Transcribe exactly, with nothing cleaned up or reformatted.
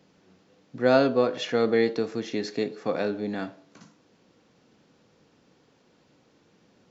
Brielle bought Strawberry Tofu Cheesecake For Alwina